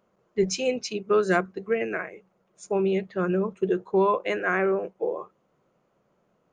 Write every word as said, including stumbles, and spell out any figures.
The T N T blows up the granite, forming a tunnel to the core and iron ore.